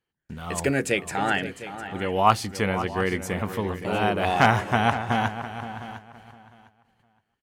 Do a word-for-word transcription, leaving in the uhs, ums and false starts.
No. It's going to take time. Look at Washington as a great example of that.